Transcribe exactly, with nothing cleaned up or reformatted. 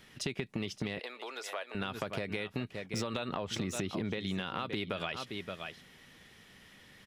Ticket nicht mehr im bundesweiten Nahverkehr gelten, sondern ausschließlich im Berliner A B-Bereich.